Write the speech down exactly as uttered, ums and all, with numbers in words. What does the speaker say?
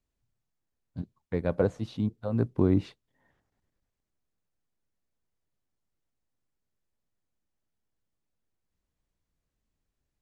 Vou pegar pra assistir então depois.